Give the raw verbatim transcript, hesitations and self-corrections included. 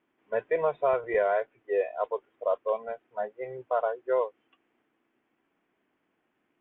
Με τίνος άδεια έφυγε από τους στρατώνες να γίνει παραγιός;